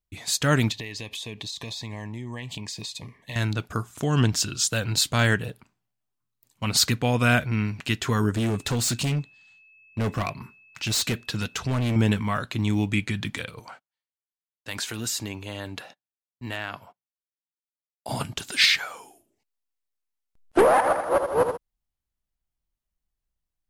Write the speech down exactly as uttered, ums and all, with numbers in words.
starting today's episode discussing our new ranking system and the performances that inspired it. Want to skip all that and get to our review of Tulsa King? No problem. Just skip to the twenty minute mark and you will be good to go. Thanks for listening, and now, on to the show.